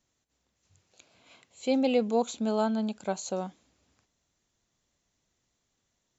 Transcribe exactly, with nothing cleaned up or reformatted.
фэмили бокс милана некрасова